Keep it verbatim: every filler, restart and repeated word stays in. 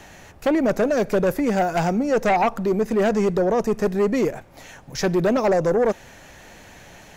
كلمة أكد فيها أهمية عقد مثل هذه الدورات التدريبية، مشددا على ضرورة